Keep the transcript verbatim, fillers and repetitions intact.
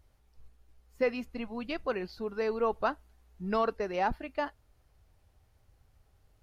Se distribuye por el sur de Europa, norte de África.